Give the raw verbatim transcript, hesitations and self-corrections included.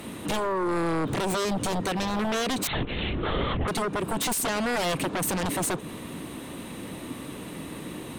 più presenti in termini numerici. Il motivo per cui ci siamo è che questa manifestazione